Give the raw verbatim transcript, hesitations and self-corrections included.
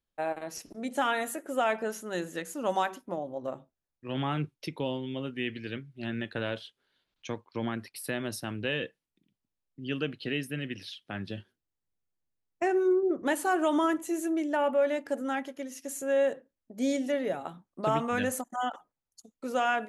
Ee, şimdi bir tanesi kız arkadaşınla izleyeceksin. Romantik mi olmalı? Romantik olmalı diyebilirim. Yani ne kadar çok romantik sevmesem de yılda bir kere izlenebilir bence. Em, mesela romantizm illa böyle kadın erkek ilişkisi değildir ya. Tabii Ben ki de. böyle sana çok güzel